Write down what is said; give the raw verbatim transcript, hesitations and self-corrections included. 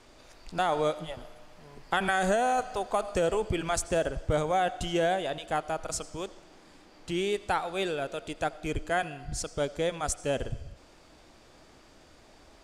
Nah, anaha tuqaddaru bil masdar, bahwa dia, yakni kata tersebut, ditakwil atau ditakdirkan sebagai masdar.